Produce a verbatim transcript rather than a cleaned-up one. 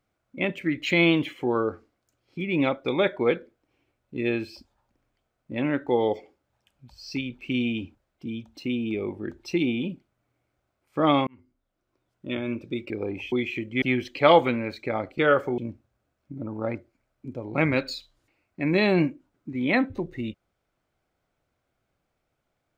Entry change for heating up the liquid is integral C P dt over T from, and to be calculation, we should use Kelvin as calculator. Careful, I'm going to write the limits, and then the enthalpy